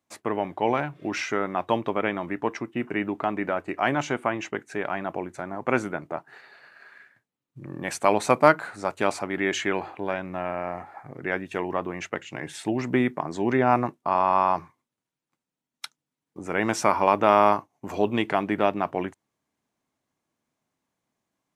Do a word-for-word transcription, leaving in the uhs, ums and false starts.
v prvom kole už na tomto verejnom vypočutí prídu kandidáti aj na šéfa inšpekcie, aj na policajného prezidenta. Nestalo sa tak, zatiaľ sa vyriešil len riaditeľ úradu inšpekčnej služby, pán Zurian, a zrejme sa hľadá vhodný kandidát na policajného